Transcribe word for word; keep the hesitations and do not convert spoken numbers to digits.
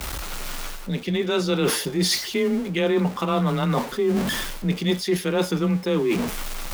Nekkni d azref di Sikkim, gar yimeqqranen ad neqqim, nekkni d tifrat d umtawi.